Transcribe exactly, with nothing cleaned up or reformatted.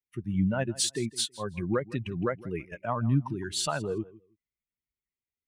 for the United States are directed directly at our nuclear silo.